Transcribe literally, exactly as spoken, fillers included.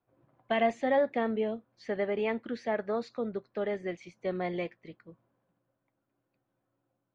Para hacer el cambio, se deberían cruzar dos conductores del sistema eléctrico.